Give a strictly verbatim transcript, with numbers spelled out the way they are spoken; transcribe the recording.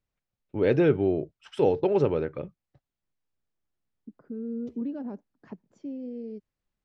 뭐 애들 뭐 숙소 어떤 거 잡아야 될까? 그 우리가 다 같이